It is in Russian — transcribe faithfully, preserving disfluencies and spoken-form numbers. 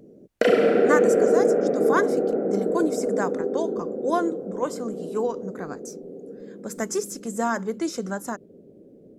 Надо сказать, что фанфики далеко не всегда про то, как он бросил ее на кровать. По статистике за две тысячи двадцатый